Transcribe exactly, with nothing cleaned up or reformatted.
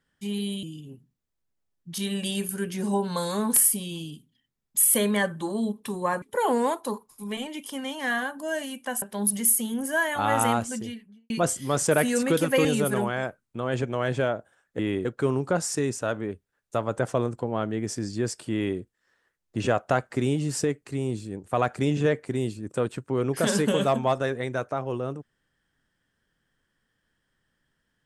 de, de livro de romance semi-adulto. a- Pronto, vende que nem água e tá tons de cinza é um Ah, exemplo sim. de, de Mas, mas será que filme que cinquenta vem tons de cinza não livro. é, não é, já- não é já. E, é o que eu nunca sei, sabe? Tava até falando com uma amiga esses dias que, que já tá cringe ser cringe. Falar cringe é cringe. Então, tipo, eu nunca sei quando a moda ainda tá rolando.